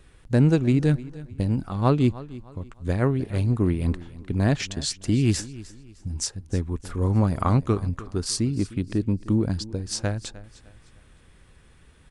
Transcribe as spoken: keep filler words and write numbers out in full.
Then the leader, Ben Ali, got very angry and gnashed his teeth and said they would throw my uncle into the sea if he didn't do as they said.